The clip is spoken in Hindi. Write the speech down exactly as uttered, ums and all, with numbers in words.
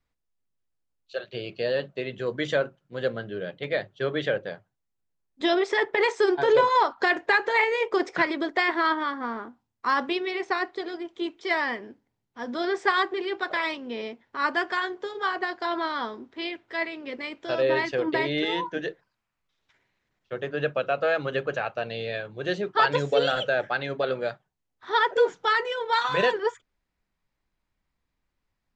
चल ठीक है, तेरी जो भी शर्त मुझे मंजूर है, ठीक है, जो भी शर्त है। जो भी सर, पहले सुन हाँ तो लो। चल। करता तो है नहीं कुछ, खाली बोलता है हाँ हाँ हाँ। आप भी मेरे साथ चलोगे किचन, और दोनों साथ मिलके पकाएंगे। आधा काम तुम, आधा काम हम, फिर करेंगे, नहीं तो अरे भाई तुम छोटी, बैठो। तुझे छोटी तुझे पता तो है मुझे कुछ आता नहीं है, मुझे सिर्फ हाँ तो पानी उबालना आता है, सीख। पानी उबालूंगा। हाँ तो उस पानी मेरे उबाल उस।